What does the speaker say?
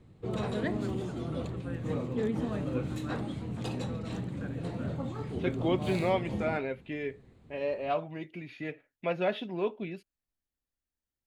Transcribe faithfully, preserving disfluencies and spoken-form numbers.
Você com outro nome, tá, né? Porque é, é algo meio clichê. Mas eu acho louco isso.